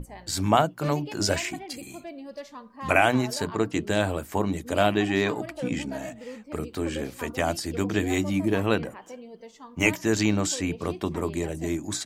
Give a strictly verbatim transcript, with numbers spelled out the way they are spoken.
zmáknout zašití. Bránit se proti téhle formě krádeže je obtížné, protože feťáci dobře vědí, kde hledat. Někteří nosí proto drogy raději u